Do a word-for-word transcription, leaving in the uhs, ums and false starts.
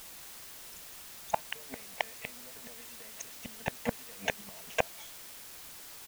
Attualmente è una delle residenze estive del presidente di Malta.